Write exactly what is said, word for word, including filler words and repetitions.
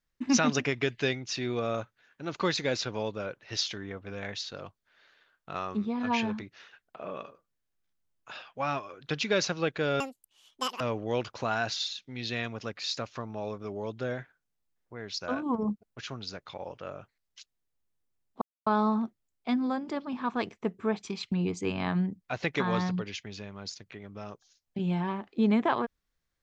Sounds like a good thing to uh and of course you guys have all that history over there, so um I'm sure that'd Yeah. be uh wow. Don't you guys have like a a world-class museum with like stuff from all over the world there? Where's that? Oh, Which one is that called? Uh well, in London we have like the British Museum, I think it was the and British Museum I was thinking about. yeah, you know that was